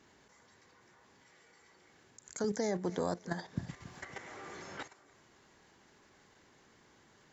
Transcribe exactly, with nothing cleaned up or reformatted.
когда я буду одна